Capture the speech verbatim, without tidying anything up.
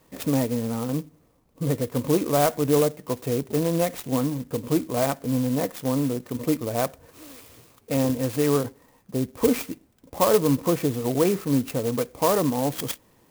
this magnet on, make a complete lap with the electrical tape, then the next one, complete lap, and then the next one, the complete lap. And as they were, they pushed, part of them pushes away from each other, but part of them also